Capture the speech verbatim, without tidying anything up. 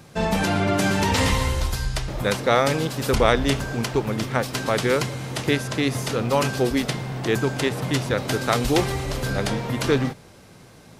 Dan sekarang ni kita beralih untuk melihat pada kes-kes non-COVID, iaitu kes-kes yang tertangguh, dan kita juga